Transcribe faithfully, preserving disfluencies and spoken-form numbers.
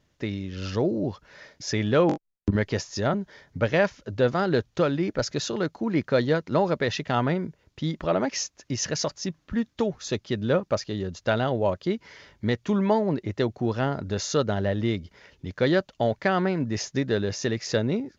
tes jours, c'est là où je me questionne. Bref, devant le tollé, parce que sur le coup, les Coyotes l'ont repêché quand même, puis probablement qu'il serait sorti plus tôt, ce kid-là, parce qu'il y a du talent au hockey, mais tout le monde était au courant de ça dans la Ligue. Les Coyotes ont quand même décidé de le sélectionner,